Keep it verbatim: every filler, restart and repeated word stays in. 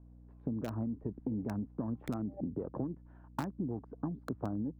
zum Geheimtipp in ganz Deutschland. Der Grund: Altenburgs ausgefallenes